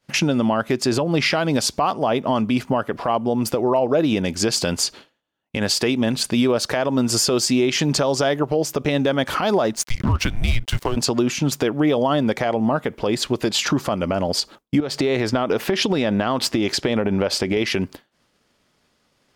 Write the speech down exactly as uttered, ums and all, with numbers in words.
Action in the markets is only shining a spotlight on beef market problems that were already in existence. In a statement, the U S Cattlemen's Association tells AgriPulse the pandemic highlights the urgent need to find solutions that realign the cattle marketplace with its true fundamentals. U S D A has now officially announced the expanded investigation.